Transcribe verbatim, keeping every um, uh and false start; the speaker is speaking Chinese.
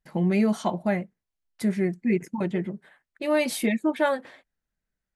同没有好坏，就是对错这种。因为学术上